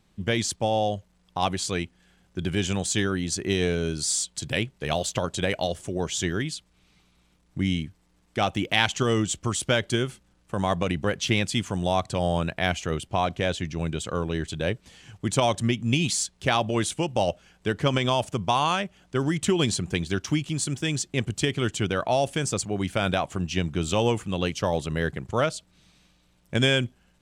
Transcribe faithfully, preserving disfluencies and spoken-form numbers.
baseball, obviously, the divisional series is today. They all start today, all four series. We got the Astros perspective from our buddy Brett Chansey from Locked On Astros podcast, who joined us earlier today. We talked McNeese, Cowboys football. They're coming off the bye. They're retooling some things. They're tweaking some things, in particular to their offense. That's what we found out from Jim Gazzolo from the Lake Charles American Press. And then